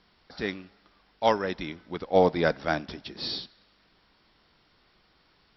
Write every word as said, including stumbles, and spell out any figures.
already with all the advantages.